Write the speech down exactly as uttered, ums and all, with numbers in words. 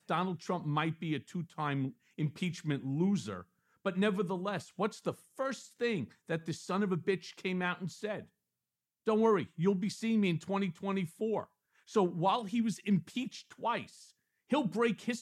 Donald Trump might be a two-time impeachment loser, but nevertheless, what's the first thing that this son of a bitch came out and said? Don't worry, you'll be seeing me in twenty twenty-four. So while he was impeached twice, he'll break history.